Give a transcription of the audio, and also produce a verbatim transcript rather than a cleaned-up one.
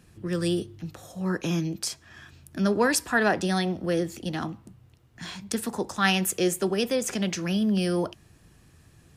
really important. And the worst part about dealing with, you know, difficult clients is the way that it's going to drain you